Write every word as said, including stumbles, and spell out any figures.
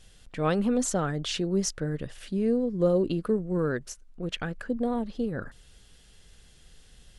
Drawing him aside, she whispered a few low, eager words which I could not hear.